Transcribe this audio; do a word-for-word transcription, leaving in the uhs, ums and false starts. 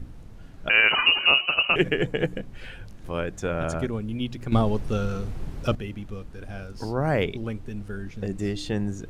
But uh, that's a good one. You need to come out with the a baby book that has right LinkedIn versions, editions,